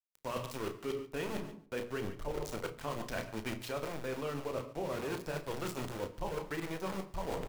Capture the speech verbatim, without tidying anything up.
Clubs are a good thing. They bring poets into contact with each other. They learn what a bore it is to have to listen to a poet reading his own poem.